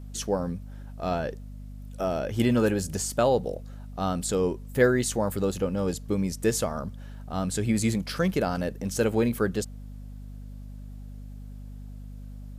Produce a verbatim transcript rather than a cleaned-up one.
Swarm, uh, uh, he didn't know that it was dispellable. Um, so Fairy Swarm, for those who don't know, is Bumi's disarm. Um, so he was using Trinket on it instead of waiting for a dis